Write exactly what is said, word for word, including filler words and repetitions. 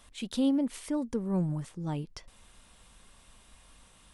She came and filled the room with light.